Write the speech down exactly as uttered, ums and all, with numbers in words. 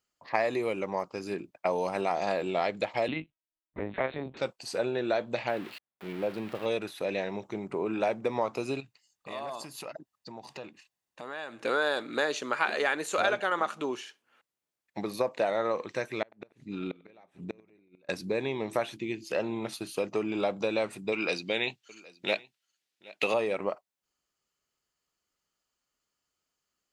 حالي والّا معتزل؟ أو هل ع اللعيب ده حالي؟ ما ينفعش أنت بتسألني اللعيب ده حالي، لازم تغيّر السؤال، يعني ممكن تقول اللعيب ده معتزل، هي نفس آه. السؤال بس مختلف. تمام، تمام، ماشي ما ح يعني سؤالك أنا ما آخدوش. بالضبط، يعني أنا لو قُلت لك اللاعب ده ال بيلعب في الدوري الأسباني، ما ينفعش تيجي تسألني نفس السؤال تقول لي اللاعب ده لعب في الدوري الأسباني، لأ، تغيّر بقى.